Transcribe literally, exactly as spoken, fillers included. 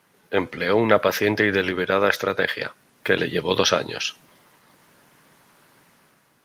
Empleó una paciente y deliberada estrategia, que le llevó dos años.